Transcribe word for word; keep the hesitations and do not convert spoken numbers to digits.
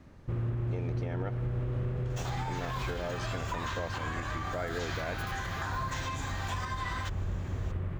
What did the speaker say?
in the camera. I'm not sure how this is going to come across on YouTube, probably really bad.